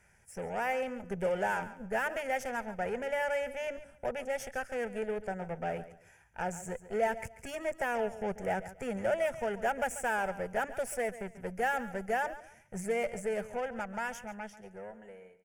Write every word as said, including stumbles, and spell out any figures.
צהריים גדולה, גם בגלל שאנחנו באים אליה רעבים, או בגלל שככה הרגילו אותנו בבית. אז להקטין את הארוחות, להקטין, לא לאכול גם בשר וגם תוספת וגם וגם, זה, זה יכול ממש ממש לגרום ל...